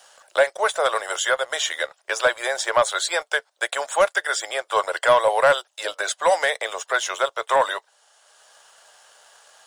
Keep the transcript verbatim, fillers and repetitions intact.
La encuesta de la Universidad de Michigan es la evidencia más reciente de que un fuerte crecimiento del mercado laboral y el desplome en los precios del petróleo